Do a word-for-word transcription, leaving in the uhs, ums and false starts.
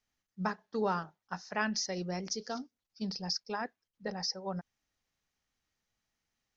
Va actuar a França i Bèlgica fins l'esclat de la Segona Guerra Mundial.